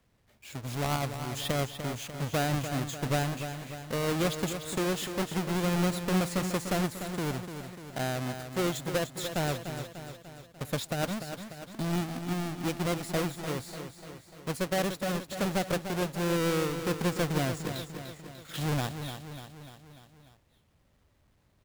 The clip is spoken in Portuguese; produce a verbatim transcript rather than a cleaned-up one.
jugoslavos, checos, cubanos, muitos cubanos, e estas pessoas contribuíram imenso para uma sensação de futuro. Depois do Best Estado, afastaram-se e, e a Guiné-Bissau isolou-se. Mas agora estamos, estamos à procura de, de outras alianças regionais.